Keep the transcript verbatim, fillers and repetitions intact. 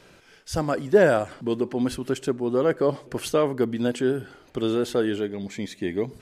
Sama idea, bo do pomysłu też jeszcze było daleko, powstała w gabinecie prezesa Jerzego Muszyńskiego.